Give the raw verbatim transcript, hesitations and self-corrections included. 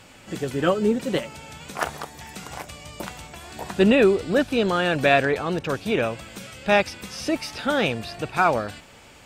because we don't need it today. The new lithium-ion battery on the Torqeedo packs six times the power